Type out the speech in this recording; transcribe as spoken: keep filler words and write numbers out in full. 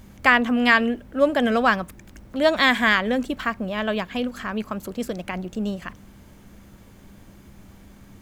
การทำงานร่วมกันระหว่างเรื่องอาหารเรื่องที่พักอย่างเงี้ยเราอยากให้ลูกค้ามีความสุขที่สุดในการอยู่ที่นี่ค่ะ